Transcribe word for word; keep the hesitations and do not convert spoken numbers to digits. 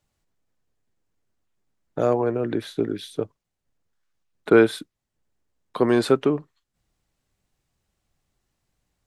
Ah, bueno, listo, listo. Entonces, comienza tú.